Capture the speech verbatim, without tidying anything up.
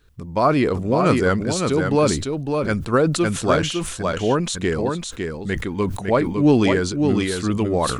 The body of the one body of them, of is, one still of them bloody, is still bloody, and threads of, and flesh, threads of flesh and torn scales, and torn scales make it look quite it look woolly quite as it woolly moves as through the water.